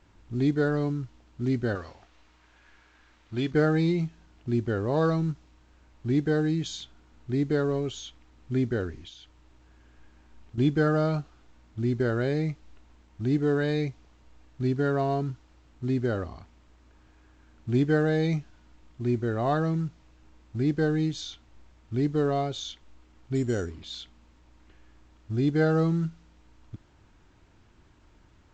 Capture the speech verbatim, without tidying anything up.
liberum, libero, liberi, liberorum, liberis, liberos, liberis, libera, libere, libere, liberam, libera, libere, liberarum, liberis, liberas, liberis, liberum,